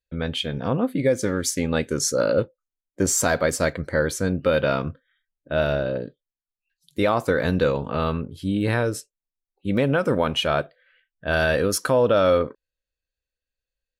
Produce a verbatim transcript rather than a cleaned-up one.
mention. I don't know if you guys have ever seen like this uh this side by side comparison, but um uh the author Endo, um he has he made another one shot. Uh, it was called uh